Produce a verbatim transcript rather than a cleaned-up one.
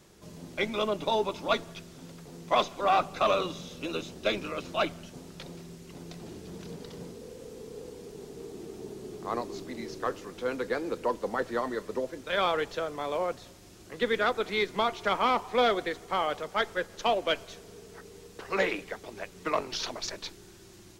England and Talbot's right. Prosper our colours in this dangerous fight. Are not the speedy scouts returned again that dogged the mighty army of the Dauphin? They are returned, my lords. And give it out that he is marched to Harfleur with his power to fight with Talbot. A plague upon that villain Somerset.